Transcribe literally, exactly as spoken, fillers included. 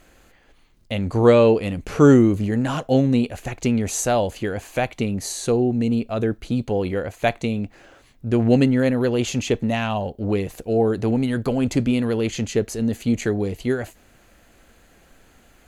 and grow and improve, you're not only affecting yourself, you're affecting so many other people. You're affecting the woman you're in a relationship now with, or the woman you're going to be in relationships in the future with. You're